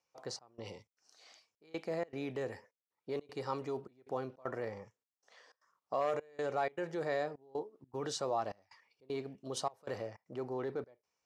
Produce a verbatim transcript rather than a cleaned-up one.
आपके सामने है। एक है रीडर, यानी कि हम जो ये पोएम पढ़ रहे हैं, और राइडर जो है वो घुड़सवार है, यानी एक मुसाफिर है जो घोड़े पे बैठ